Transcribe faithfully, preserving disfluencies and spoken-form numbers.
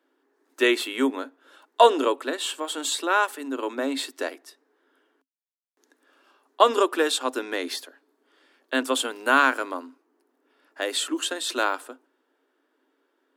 Deze jongen, Androcles, was een slaaf in de Romeinse tijd. Androcles had een meester en het was een nare man. Hij sloeg zijn slaven